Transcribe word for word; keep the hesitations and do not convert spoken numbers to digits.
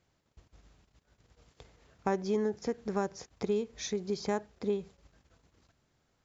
одиннадцать двадцать три шестьдесят три